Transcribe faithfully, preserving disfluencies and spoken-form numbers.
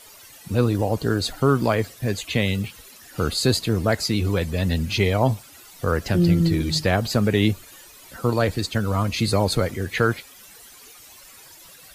Lily Walters, her life has changed. Her sister, Lexi, who had been in jail for attempting mm. to stab somebody, her life has turned around. She's also at your church.